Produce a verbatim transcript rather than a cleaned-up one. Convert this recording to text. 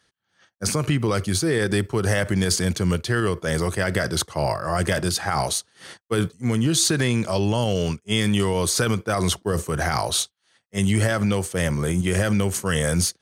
And some people, like you said, they put happiness into material things. Okay, I got this car or I got this house. But when you're sitting alone in your seven thousand square foot house and you have no family, you have no friends,